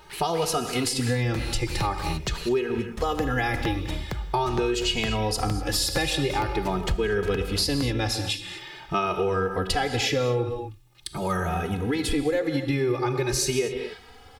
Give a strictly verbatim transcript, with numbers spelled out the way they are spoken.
Follow us on Instagram, TikTok, and Twitter. We love interacting on those channels. I'm especially active on Twitter, but if you send me a message uh, or, or tag the show or uh, you know retweet, whatever you do, I'm going to see it.